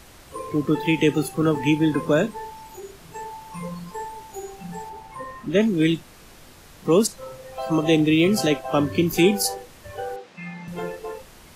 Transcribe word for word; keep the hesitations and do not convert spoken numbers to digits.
two to three tablespoons of ghee will require. Then we'll roast some of the ingredients like pumpkin seeds,